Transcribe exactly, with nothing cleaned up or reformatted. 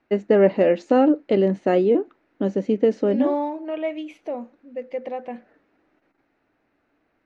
Es The Rehearsal, el ensayo. No sé si te suena. No, no la he visto. ¿De qué trata?